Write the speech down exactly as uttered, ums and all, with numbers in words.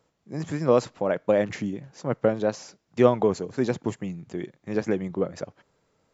then fifteen dollars for like per entry so my parents just didn't want to go also so they just push me into it then just let me go by myself